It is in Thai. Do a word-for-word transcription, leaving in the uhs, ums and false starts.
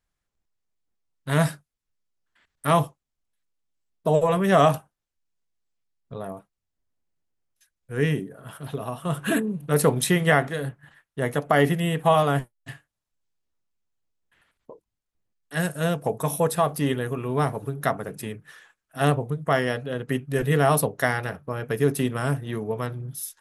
นะเอาโตแล้วไม่ใช่เหรออะไรวะเฮ้ยเหรอแล้วฉงชิ่งอยากจะอยากจะไปที่นี่เพราะอะไรเออเออผมก็โคตรชอบจีนเลยคุณรู้ว่าผมเพิ่งกลับมาจากจีนเออผมเพิ่งไปอ่ะเดือนปีเดือนที่แล้วสงกรานต์อ่ะไปไปเที่ยวจีนมาอยู่ประมาณ